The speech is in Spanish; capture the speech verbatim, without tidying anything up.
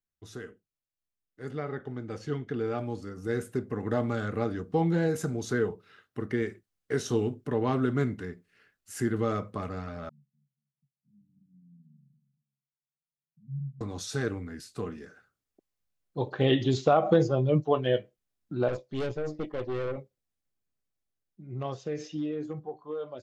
Museo. Es la recomendación que le damos desde este programa de radio. Ponga ese museo, porque eso probablemente sirva para conocer una historia. Ok, yo estaba pensando en poner las piezas que cayeron. No sé si es un poco demasiado